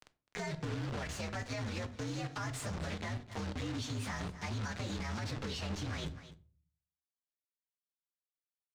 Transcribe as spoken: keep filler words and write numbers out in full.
व्हॉट्सॲपातल्या माझ्या पहिल्या पाच संपर्कात फोन पे विषयी सांग आणि म्हाका इनामाच्या पैशांची माहिती.